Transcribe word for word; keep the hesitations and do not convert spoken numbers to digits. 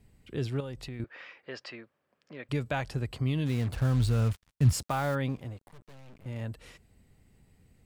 is really to is to you know give back to the community in terms of inspiring and equipping and